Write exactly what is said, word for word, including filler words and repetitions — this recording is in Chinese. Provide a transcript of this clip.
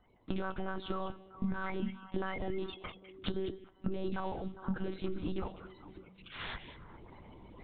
你要跟他说，哪里来的你，就是没有，可是有。